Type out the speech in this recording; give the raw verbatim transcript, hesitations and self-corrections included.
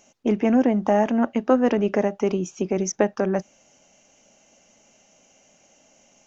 Il pianoro interno è povero di caratteristiche rispetto alla